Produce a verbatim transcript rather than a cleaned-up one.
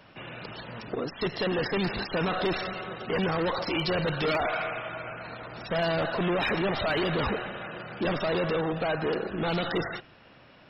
والستة إلا ثلث سنقف لأنها وقت إجابة الدعاء، فكل واحد يرفع يده يرفع يده بعد ما نقف.